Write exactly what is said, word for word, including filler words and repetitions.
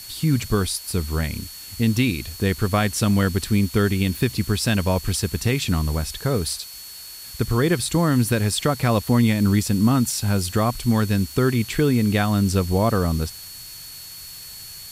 huge bursts of rain. Indeed, they provide somewhere between thirty and fifty percent of all precipitation on the West Coast. The parade of storms that has struck California in recent months has dropped more than thirty trillion gallons of water on the